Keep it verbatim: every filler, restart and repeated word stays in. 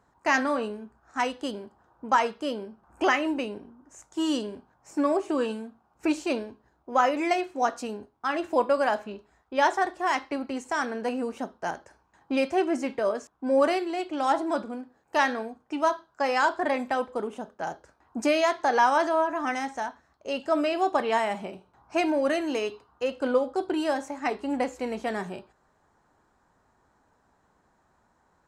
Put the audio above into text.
canoeing, hiking, biking, climbing, skiing, snowshoeing, fishing, wildlife watching आणि photography यासारख्या ॲक्टिव्हिटीजचा आनंद घेऊ शकतात. येथे व्हिजिटर्स मोरेन लेक लॉजमधून कॅनो किंवा कयाक रेंट आउट करू शकतात, जे या तलावाजवळ राहण्याचा एकमेव पर्याय आहे. हे मोरेन लेक एक लोकप्रिय असे हायकिंग डेस्टिनेशन आहे.